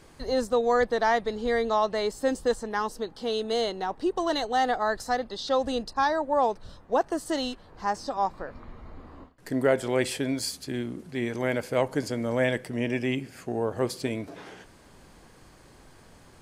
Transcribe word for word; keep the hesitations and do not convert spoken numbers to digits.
Is the word that I've been hearing all day since this announcement came in. Now, people in Atlanta are excited to show the entire world what the city has to offer. Congratulations to the Atlanta Falcons and the Atlanta community for hosting